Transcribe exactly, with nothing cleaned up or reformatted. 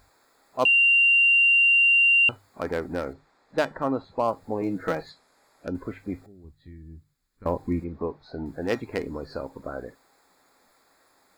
I don't know. That kind of sparked my interest and pushed me forward to start reading books and, and educating myself about it.